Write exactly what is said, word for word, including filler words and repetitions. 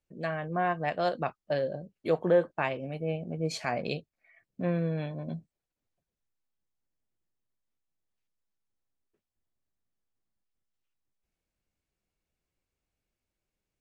นานมากแล้วก็แบบเออยกเลิกไปไม่ได้ไม่ได้ใช้อืม